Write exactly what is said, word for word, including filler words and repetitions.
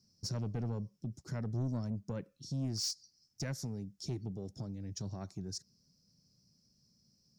have a bit of a crowded blue line, but he is definitely capable of playing N H L hockey this